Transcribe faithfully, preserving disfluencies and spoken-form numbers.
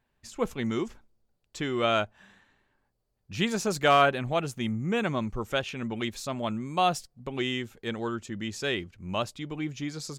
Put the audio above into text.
swiftly move to uh, Jesus as God, and what is the minimum profession and belief someone must believe in order to be saved? Must you believe Jesus as